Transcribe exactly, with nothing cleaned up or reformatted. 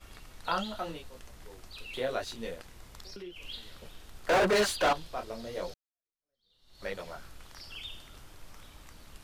आं आंनि गन्थंखौ खोबथेयालासिनो garbage damp बारलांनायाव नङा।